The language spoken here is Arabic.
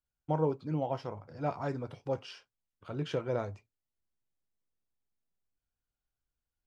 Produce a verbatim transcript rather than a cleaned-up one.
مره واتنين وعشرة، لا عادي ما تحبطش، خليك شغال عادي.